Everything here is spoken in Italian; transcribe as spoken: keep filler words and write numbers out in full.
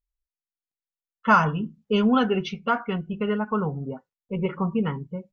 Cali è una delle città più antiche della Colombia e del continente